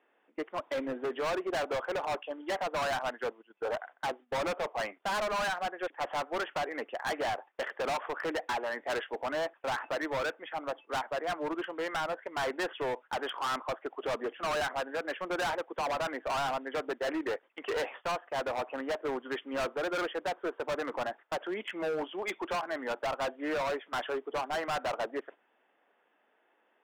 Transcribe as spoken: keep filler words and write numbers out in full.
یک نوع انزجاری که در داخل حاکمیت از آقای احمدی نژاد وجود داره، از بالا تا پایین. به هر حال آقای احمدی نژاد تصورش بر اینه که اگر اختلاف رو خیلی علنی ترش بکنه، رهبری وارد میشن و رهبری هم ورودشون به این معناست که مجلس رو ازش خواهند خواست که کوتاه بیاد، چون آقای احمدی نژاد نشون داده اهل کوتاه آمدن نیست. آقای احمدی نژاد به دلیل اینکه احساس کرده حاکمیت به وجودش نیاز داره، داره به شدت سوء استفاده میکنه و تو هیچ موضوعی کوتاه نمیاد. در قضیه آقای مشایی کوتاه نیامد، در قضیه